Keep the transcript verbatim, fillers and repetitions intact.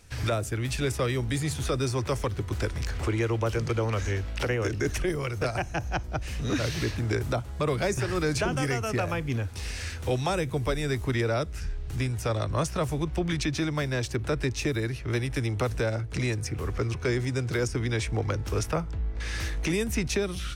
Da, serviciile sau eu, business-ul s-a dezvoltat foarte puternic. Curierul bate întotdeauna de trei ori. De, de trei ori, da. Da, depinde. Da, mă rog, hai să nu ne ducem da, da, direcția. Da, da, da, mai bine. O mare companie de curierat din țara noastră a făcut publice cele mai neașteptate cereri venite din partea clienților, pentru că, evident, trebuia să vină și momentul ăsta. Clienții cer